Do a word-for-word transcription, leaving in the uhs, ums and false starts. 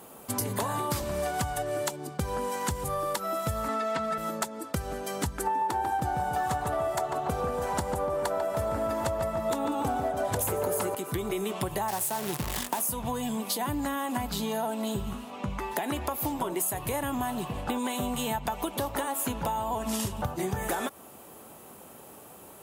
Kipindi nipo darasani, asubuhi, mchana na jioni. Kanipa fumbo ndisakera mali, nimeingia hapa kutoka sipaoni. Kama